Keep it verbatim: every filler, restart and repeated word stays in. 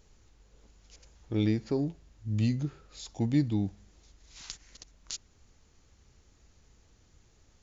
литл биг скуби ду